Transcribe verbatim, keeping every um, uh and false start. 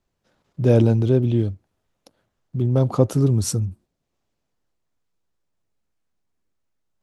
değerlendirebiliyor. Bilmem katılır mısın?